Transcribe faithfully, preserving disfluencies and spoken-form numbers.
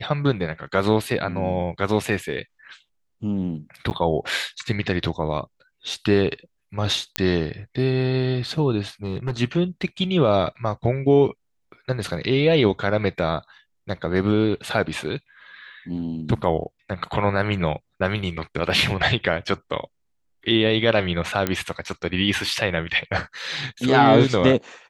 半分でなんか画像せ、あうん。のー画像生成うん。とかをしてみたりとかはしてまして、で、そうですね。まあ、自分的には、まあ、今後、なんですかね、エーアイ を絡めた、なんかウェブサービスうん。とかを、なんかこの波の、波に乗って私も何かちょっと エーアイ 絡みのサービスとかちょっとリリースしたいなみたいな、そういやー、いうのは、で、